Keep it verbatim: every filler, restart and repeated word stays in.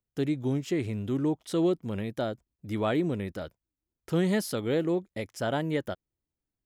तरी गोंयचे हिंदू लोक चवथ मनयतात, दिवाळी मनयतात. थंय हे सगळे लोक एकचारान येतात.